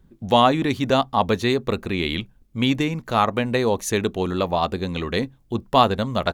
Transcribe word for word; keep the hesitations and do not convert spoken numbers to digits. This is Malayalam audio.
വായുരഹിത അപചയ പ്രക്രിയയിൽ മീഥെയ്ൻ കാർബൺ ഡൈ ഓക്സൈഡ് പോലുള്ള വാതകങ്ങളുടെ ഉത്പാദനം നടക്കുന്നു.